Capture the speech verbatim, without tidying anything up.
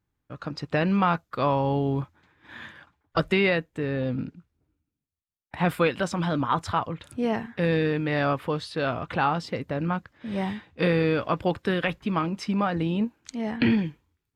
og kom til Danmark, og, og det at øh, have forældre, som havde meget travlt yeah. øh, med at få os at klare os her i Danmark, yeah. øh, og brugte rigtig mange timer alene. Yeah.